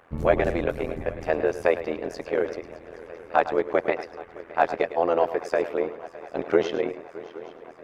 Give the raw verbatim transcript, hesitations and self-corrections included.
We're going to be looking at tender safety and security, how to equip it, how to get on and off it safely, and crucially,